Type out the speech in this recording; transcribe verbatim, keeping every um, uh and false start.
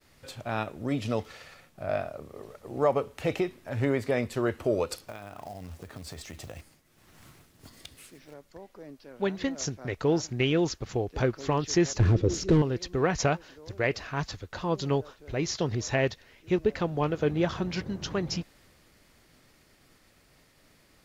Uh, regional uh, Robert Pickett, who is going to report uh, on the consistory today. When Vincent Nichols kneels before Pope Francis to have a scarlet biretta, the red hat of a cardinal, placed on his head, he'll become one of only one hundred twenty